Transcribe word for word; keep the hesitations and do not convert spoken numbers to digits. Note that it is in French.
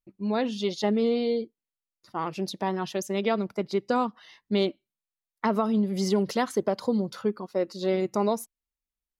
moi, j'ai jamais... Enfin, je ne suis pas née chez Schwarzenegger, donc peut-être j'ai tort, mais avoir une vision claire, c'est pas trop mon truc, en fait. J'ai tendance